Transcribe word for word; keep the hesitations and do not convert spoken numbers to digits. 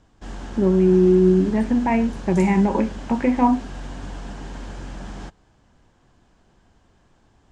rồi ra sân bay trở về Hà Nội, ok không?